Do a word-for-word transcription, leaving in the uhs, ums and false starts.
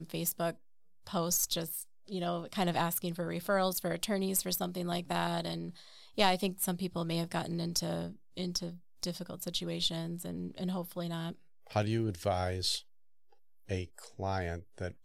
Facebook posts, just, you know, kind of asking for referrals for attorneys for something like that. And yeah, I think some people may have gotten into into difficult situations, and, and hopefully not. How do you advise a client that